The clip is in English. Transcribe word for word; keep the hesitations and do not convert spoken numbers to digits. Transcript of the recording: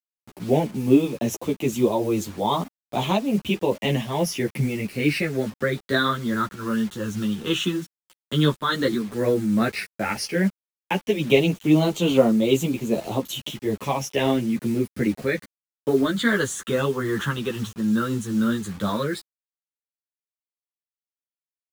won't move as quick as you always want. But having people in-house, your communication won't break down. You're not going to run into as many issues. And you'll find that you'll grow much faster. At the beginning, freelancers are amazing because it helps you keep your costs down and you can move pretty quick. But once you're at a scale where you're trying to get into the millions and millions of dollars,